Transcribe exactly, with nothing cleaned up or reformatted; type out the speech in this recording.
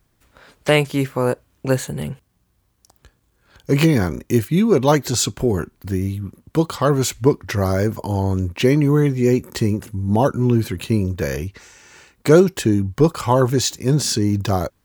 Thank you for listening. Again, if you would like to support the Book Harvest Book Drive on January the eighteenth, Martin Luther King Day, go to book harvest n c dot